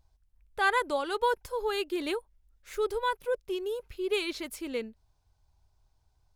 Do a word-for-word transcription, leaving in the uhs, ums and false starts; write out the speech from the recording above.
তারা দলবদ্ধ হয়ে গেলেও শুধুমাত্র তিনিই ফিরে এসেছিলেন।